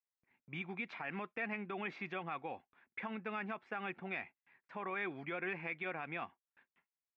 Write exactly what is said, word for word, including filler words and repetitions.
미국이 잘못된 행동을 시정하고 평등한 협상을 통해 서로의 우려를 해결하며